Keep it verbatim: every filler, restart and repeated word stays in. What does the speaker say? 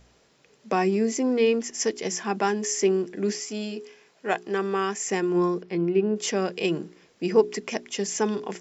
By using Names such as Harbans Singh, Lucy Ratnammah Samuel and Ling Cher Eng We Hope to capture Some of